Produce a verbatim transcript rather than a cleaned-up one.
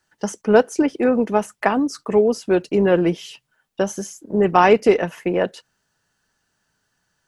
dass plötzlich irgendwas ganz groß wird innerlich, dass es eine Weite erfährt.